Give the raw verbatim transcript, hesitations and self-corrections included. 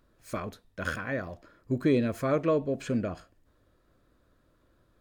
Fout, daar ga je al. Hoe kun je nou fout lopen op zo'n dag?